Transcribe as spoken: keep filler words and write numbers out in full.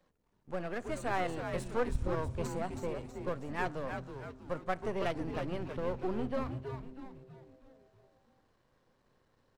Bueno, gracias al esfuerzo que se hace coordinado por parte del Ayuntamiento, unido